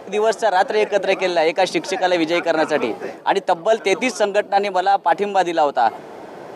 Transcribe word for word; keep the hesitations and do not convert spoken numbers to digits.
दिवसचा रात्र एकत्र केलेला एका शिक्षकाला विजयी करण्यासाठी आणि तब्बल तेहतीस संघटनांनी मला पाठिंबा दिला होता।